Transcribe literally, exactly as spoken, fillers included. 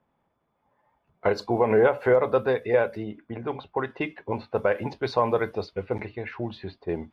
Als Gouverneur förderte er die Bildungspolitik und dabei insbesondere das öffentliche Schulsystem.